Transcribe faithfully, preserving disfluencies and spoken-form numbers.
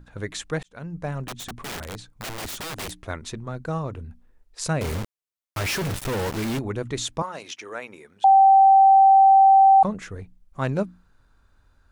have expressed unbounded surprise when they saw these plants in my garden, saying, "I should have thought that you would have despised geraniums." Contrary, I love